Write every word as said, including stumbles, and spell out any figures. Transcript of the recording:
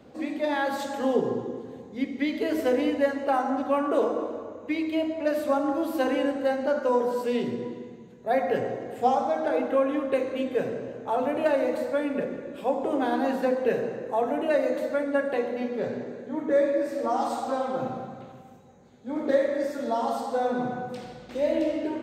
P K as true. ಈ P K ಸರಿ ಇದೆ ಅಂತ ಅಂದ್ಕೊಂಡು ಪಿ ಕೆ ಪ್ಲಸ್ ಒನ್ಗೂ ಸರಿ ಇರುತ್ತೆ ಅಂತ ತೋರಿಸಿ. Right. Forgot I told you technique. Already I explained how to manage that. Already I explained the technique. You take this last term. You take this last term, k into